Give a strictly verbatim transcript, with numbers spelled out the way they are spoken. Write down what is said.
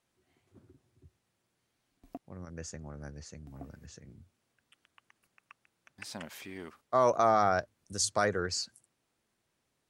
What am I missing? What am I missing? What am I missing? Missing a few. Oh, uh, the spiders.